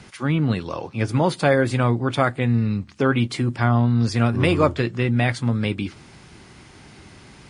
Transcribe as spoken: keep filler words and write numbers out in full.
extremely low. Because most tires, you know, we're talking thirty-two pounds. You know, they may mm. go up to the maximum maybe